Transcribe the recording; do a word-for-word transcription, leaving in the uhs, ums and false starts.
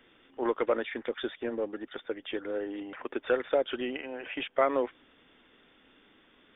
ulokowane w Świętokrzyskiem, bo byli przedstawiciele i huty Celsa, czyli Hiszpanów.